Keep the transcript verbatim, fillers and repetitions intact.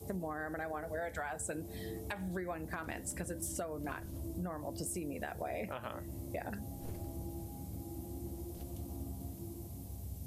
I'm warm and I want to wear a dress, and everyone comments because it's so not normal to see me that way. Uh-huh. Yeah.